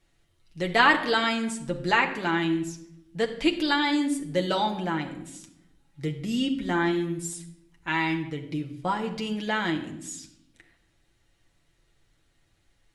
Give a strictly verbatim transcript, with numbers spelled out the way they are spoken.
The dark lines, the black lines, the thick lines, the long lines, the deep lines, and the dividing lines.